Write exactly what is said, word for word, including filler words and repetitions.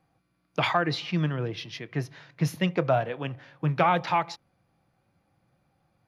The hardest human relationship. Because because think about it. When, when God talks